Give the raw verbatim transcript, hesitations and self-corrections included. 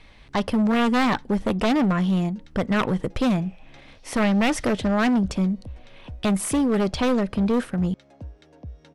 I can wear that with a gun in my hand, but not with a pen. So I must go to Lymington and see what a tailor can do for me.